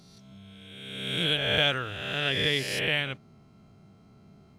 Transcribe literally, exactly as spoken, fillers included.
Better. They stand